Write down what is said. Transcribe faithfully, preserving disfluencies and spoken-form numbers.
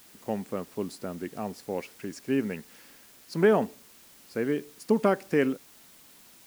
kom för en fullständig ansvarsfriskrivning. Som det är, säger vi stort tack till